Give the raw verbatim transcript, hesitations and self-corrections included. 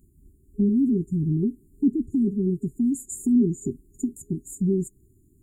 The Naval Academy, he prepared one of the first sailing ship textbooks used